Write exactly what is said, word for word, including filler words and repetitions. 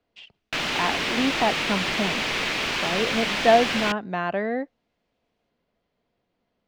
at least at some point, right? And it does not matter